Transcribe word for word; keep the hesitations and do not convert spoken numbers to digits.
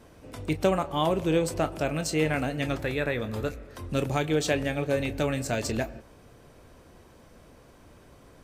ഇത്തവണ ആ ഒരു ദുരവസ്ഥ തരണം ചെയ്യാനാണ് ഞങ്ങൾ തയ്യാറായി വന്നത്. നിർഭാഗ്യവശാൽ ഞങ്ങൾക്കതിന് ഇത്തവണയും സാധിച്ചില്ല.